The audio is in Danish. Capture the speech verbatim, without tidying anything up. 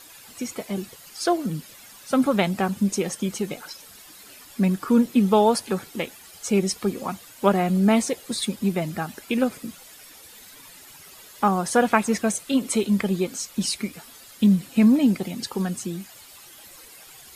Sidst af alt solen, som får vanddampen til at stige til værs. Men kun i vores luftlag tættest på jorden, hvor der er en masse usynlig vanddamp i luften. Og så er der faktisk også en til ingrediens i skyer. En hemmelig ingrediens, kunne man sige.